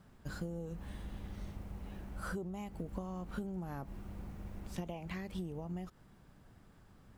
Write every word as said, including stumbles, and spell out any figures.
คือคือแม่กูก็เพิ่งมาแสดงท่าทีว่าไม่